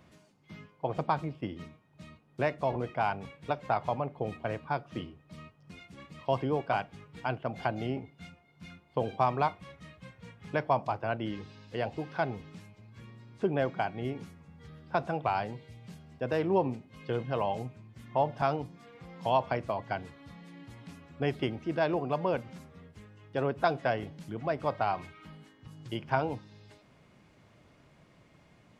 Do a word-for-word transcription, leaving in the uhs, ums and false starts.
กองทัพภาคที่สี่และกองอำนวยการรักษาความมั่นคงภายในภาคสี่ขอถือโอกาสอันสำคัญนี้ส่งความรักและความปรารถนาดีไปยังทุกท่านซึ่งในโอกาสนี้ท่านทั้งหลายจะได้ร่วมเฉลิมฉลองพร้อมทั้งขออภัยต่อกันในสิ่งที่ได้ล่วงละเมิดจะโดยตั้งใจหรือไม่ก็ตามอีกทั้ง